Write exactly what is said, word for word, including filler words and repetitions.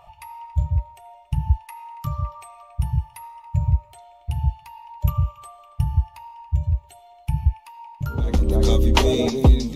Coffee bean.